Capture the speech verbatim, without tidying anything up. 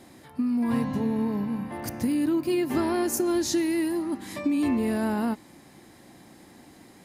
Мой Бог, Ты руки возложил меня.